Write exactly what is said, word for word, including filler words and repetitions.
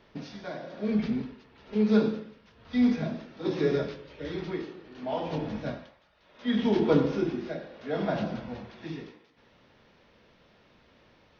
期待公平、公正、精彩、和谐的全运会羽毛球比赛，预祝本次比赛圆满成功。谢谢。